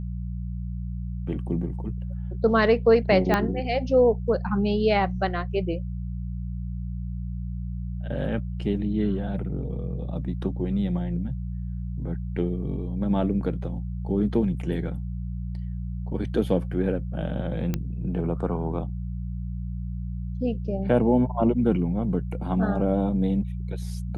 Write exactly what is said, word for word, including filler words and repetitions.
बिल्कुल बिल्कुल। तुम्हारे कोई तो पहचान में है जो को- हमें ये ऐप बना के दे? ऐप के लिए यार अ, अभी तो कोई नहीं है माइंड में, बट मैं मालूम करता हूँ, कोई तो निकलेगा, कोई तो सॉफ्टवेयर डेवलपर होगा। ठीक है। खैर वो मैं मालूम कर लूंगा, बट हाँ। हमारा मेन फोकस